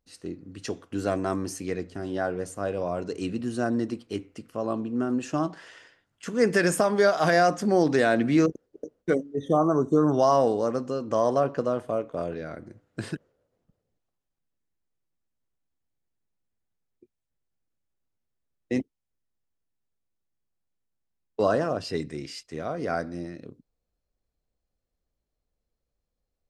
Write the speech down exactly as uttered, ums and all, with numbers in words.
İşte birçok düzenlenmesi gereken yer vesaire vardı. Evi düzenledik, ettik falan bilmem ne. Şu an çok enteresan bir hayatım oldu yani. Bir yıl şu anda bakıyorum, wow, arada dağlar kadar fark var yani. Benim bayağı şey değişti ya. Yani